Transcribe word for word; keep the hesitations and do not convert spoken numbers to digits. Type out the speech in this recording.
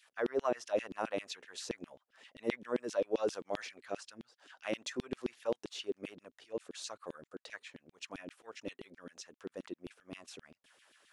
I realized I had not answered her signal, and ignorant as I was of Martian customs, I intuitively felt that she had made an appeal for succor and protection, which my unfortunate ignorance had prevented me from answering.